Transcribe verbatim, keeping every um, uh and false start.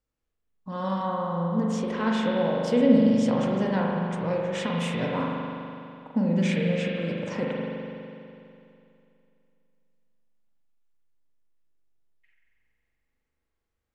哦，那其他时候，其实你小时候在那儿主要也是上学吧？空余的时间是不是也不太多？